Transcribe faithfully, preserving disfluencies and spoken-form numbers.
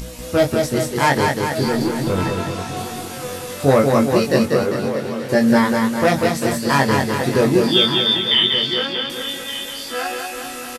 Preface is added to the root word. For completed word, the noun preface is added to the root word.